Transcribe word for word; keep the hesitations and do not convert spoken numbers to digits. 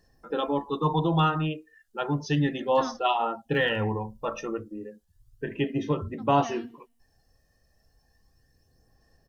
Te la porto dopodomani, la consegna ti costa ah. tre euro, faccio per dire, perché di, di base... Okay.